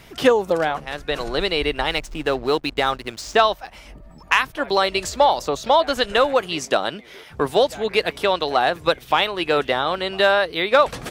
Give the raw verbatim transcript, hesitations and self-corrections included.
kills the round. Has been eliminated. nine X T, though, will be down to himself after blinding Small. So Small doesn't know what he's done. Revolts will get a kill onto Lev, but finally go down, and uh, here you go.